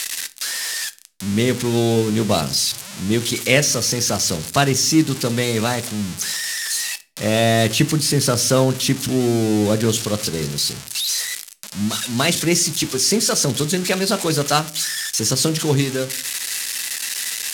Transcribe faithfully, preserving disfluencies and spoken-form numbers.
meio pro New Balance. Meio que essa sensação. Parecido também, vai, com... É, tipo de sensação, tipo Adios Pro três, assim. Mais pra esse tipo de sensação. Tô dizendo que é a mesma coisa, tá? Sensação de corrida.